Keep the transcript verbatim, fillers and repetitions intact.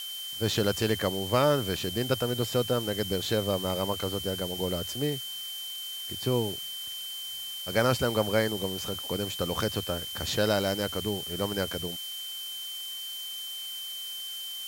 ושל אצילי כמובן, ושדינדה תמיד עושה אותם, נגד באר שבע, מהרמה כזאת היה גם הגול העצמי. קיצור, הגנה שלהם גם ראינו, גם במשחק קודם שאתה לוחץ אותה, קשה לה להניע כדור, היא לא מניעה כדור.